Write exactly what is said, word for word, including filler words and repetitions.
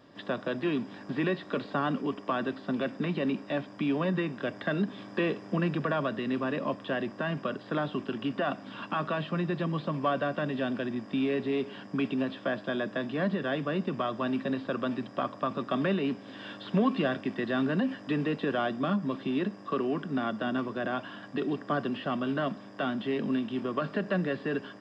करते हुए जिले च करसान उत्पादक संगठनें यानी एफ पी ओएं दे गठन ते उनेंगी बढ़ावा देने बारे औपचारिकताएं पर सलाह सूत्र कीता। आकाशवाणी दे जम्मू संवाददाता ने जानकारी दित्ती है जे मीटिंगा च फैसला लैता गया जे राई बाई ते बागवानी कन्नै सरबंधित पक्ख-पक्ख कम्में लेई समूह तैयार कीते जांगन जिंदे च राजमा, मखीर, खरोट, नारदाना वगैरह दे उत्पादन शामल न तां जे उनेंगी व्यवस्थित ढंगै सिर